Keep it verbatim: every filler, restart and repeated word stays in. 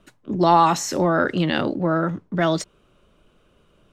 loss or, you know, were relative